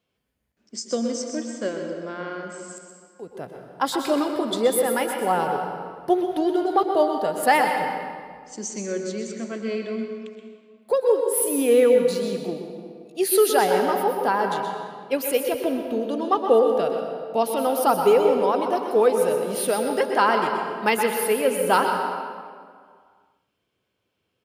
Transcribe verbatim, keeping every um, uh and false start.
Estou me esforçando, mas Escuta, acho que eu não podia ser mais claro. Põe tudo numa ponta, certo? se o senhor diz, cavalheiro. Como se eu digo? Isso já é má vontade. Eu sei que é pôr tudo numa ponta. Posso não saber o nome da coisa, isso é um detalhe, mas eu sei exato.